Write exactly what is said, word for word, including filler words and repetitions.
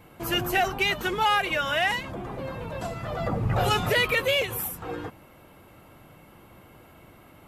To tailgate to Mario, eh? Well, take a this!